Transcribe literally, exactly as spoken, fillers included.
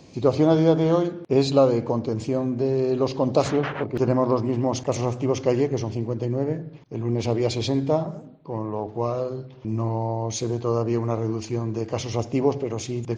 La situación a día de hoy es la de contención de los contagios, porque tenemos los mismos casos activos que ayer, que son cincuenta y nueve. El lunes había sesenta, con lo cual no se ve todavía una reducción de casos activos, pero sí de